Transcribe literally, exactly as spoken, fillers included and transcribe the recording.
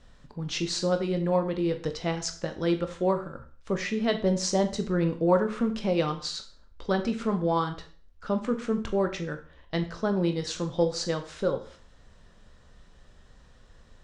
when she saw the enormity of the task that lay before her, for she had been sent to bring order from chaos, plenty from want, comfort from torture, and cleanliness from wholesale filth.